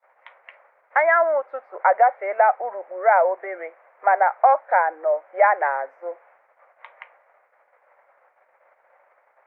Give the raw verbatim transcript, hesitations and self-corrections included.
Anyanwụ ụtụtụ agafeela urukpuru a obere, mana ọ ka nọ ya n'azụ.